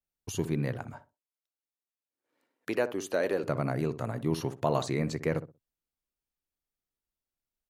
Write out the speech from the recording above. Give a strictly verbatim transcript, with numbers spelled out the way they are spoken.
Jusufin elämä. Pidätystä edeltävänä iltana Jusuf palasi ensi kertaa